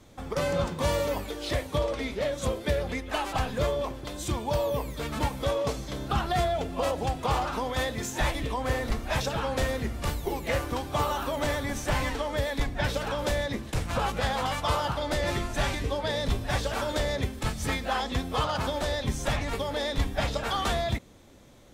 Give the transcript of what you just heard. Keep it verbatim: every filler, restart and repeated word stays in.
Brocou, chegou e resolveu e trabalhou, suou, mudou, valeu. O povo cola com ele, segue com ele, fecha com ele. O gueto cola com ele, segue com ele, fecha com ele. Favela cola com ele, segue com ele, fecha com ele. Cidade cola com ele, segue com ele, fecha com ele.